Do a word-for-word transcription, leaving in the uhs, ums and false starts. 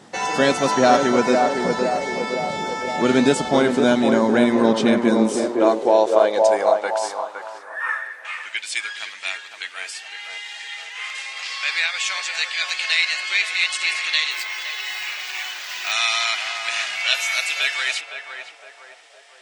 France must be happy with it. Would have been disappointed for them, you know, reigning world champions, not qualifying into the Olympics. But good to see they're coming back with a big race. Maybe have a shot of the, of the Canadians. Briefly introduce the Canadians. Uh, man, that's that's a big race. Big race. Big race.